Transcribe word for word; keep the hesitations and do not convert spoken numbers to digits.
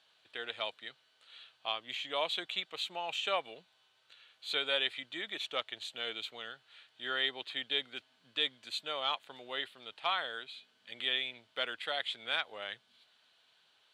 there to help you. Um, you should also keep a small shovel so that if you do get stuck in snow this winter, you're able to dig the, dig the snow out from away from the tires and getting better traction that way.